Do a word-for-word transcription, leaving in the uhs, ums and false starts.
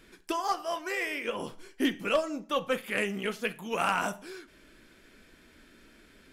¡Todo mío! Y pronto, pequeño secuaz,